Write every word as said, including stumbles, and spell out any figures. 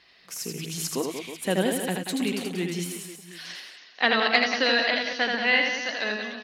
Celui disco s'adresse à tous les troubles dys. Alors, elle, se, elle s'adresse euh,